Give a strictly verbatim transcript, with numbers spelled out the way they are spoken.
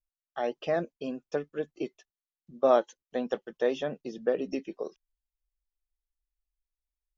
I can interpret it, but the interpretation is very difficult.